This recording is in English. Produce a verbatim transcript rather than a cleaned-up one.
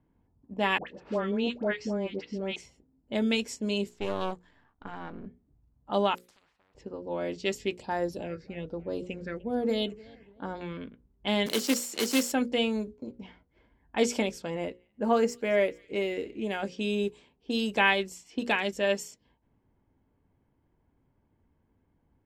that for me personally, it just makes it makes me feel um, a lot to the Lord, just because of, you know, the way things are worded, um, and it's just it's just something I just can't explain it. The Holy Spirit is, you know, he he guides he guides us.